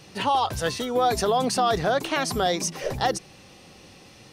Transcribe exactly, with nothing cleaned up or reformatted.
Hot as she worked alongside her castmates at